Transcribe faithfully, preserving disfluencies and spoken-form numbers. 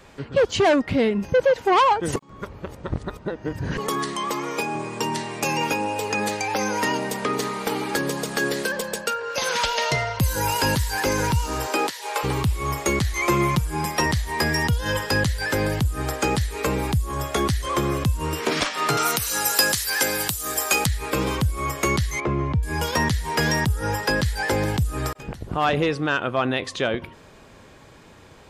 You're joking. They did what? Hi, here's Matt of our next joke.